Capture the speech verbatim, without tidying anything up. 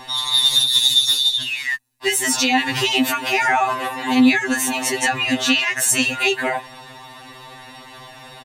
This is Janet McKean from Cairo, and you're listening to W G X C Acre.